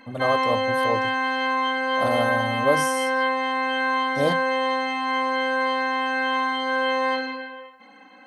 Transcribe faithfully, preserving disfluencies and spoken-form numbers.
من الوقت بكون فاضي. آه بس ايه